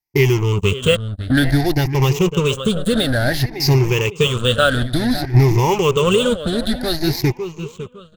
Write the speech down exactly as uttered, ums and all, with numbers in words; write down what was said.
Et le long des quais, le bureau d'information touristique déménage. Son nouvel accueil ouvrira le douze novembre dans les locaux du poste de secours.